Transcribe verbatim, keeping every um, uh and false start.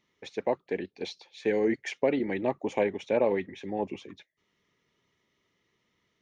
ja bakteritest, see üks parimaid nakkushaiguste ärahoidmise mooduseid.